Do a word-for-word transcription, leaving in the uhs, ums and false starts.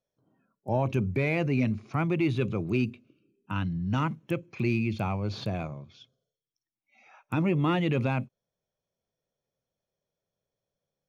or to bear the infirmities of the weak, and not to please ourselves. I'm reminded of that